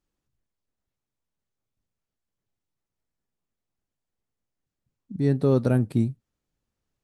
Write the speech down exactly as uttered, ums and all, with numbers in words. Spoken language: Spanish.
Bien, todo tranqui.